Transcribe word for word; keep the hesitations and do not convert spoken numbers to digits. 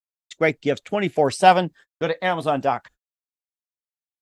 Great gifts twenty-four seven. Go to Amazon dot com.